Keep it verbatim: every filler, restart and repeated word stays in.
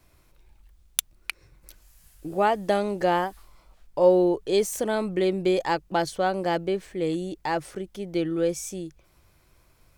Guadanga ou esran blembé a kpassouan Ngabé Fleury, Afrique de l'Ouest.